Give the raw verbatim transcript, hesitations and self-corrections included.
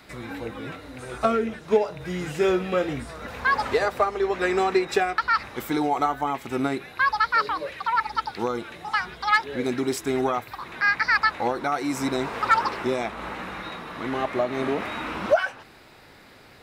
I got diesel money. Yeah, family, what going on there, champ? We really want that van for tonight. Right. We can do this thing rough. Alright, that easy then. Yeah. My mom plugging in door.